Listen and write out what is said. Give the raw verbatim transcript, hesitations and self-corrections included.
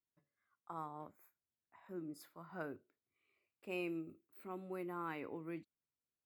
of Homes for Hope came from when I originally